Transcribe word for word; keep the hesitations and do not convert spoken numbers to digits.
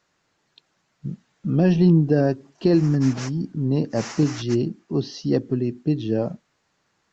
Majlinda Kelmendi naît à Pédje, aussi appelée Pédja.